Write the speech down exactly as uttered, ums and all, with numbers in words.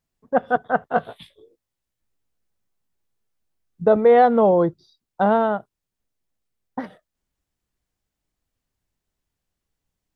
Da meia-noite. Ah,